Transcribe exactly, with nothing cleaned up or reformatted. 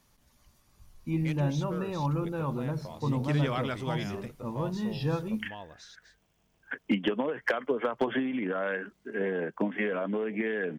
Il l'a nommé en l'honneur de l'astronome René Jarry. Y yo no descarto esas posibilidades, eh, considerando de que